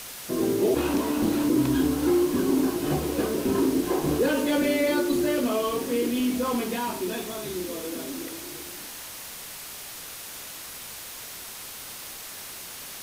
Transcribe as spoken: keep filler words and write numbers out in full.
Jag ska be att du stämmer upp i lite om en gaffel. Det är fan ingen bra det där.